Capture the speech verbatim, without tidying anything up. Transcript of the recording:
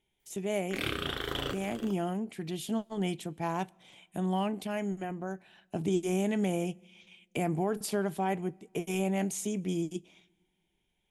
Today, Dan Young, traditional naturopath and longtime member of the A N M A and board certified with the A N M C B,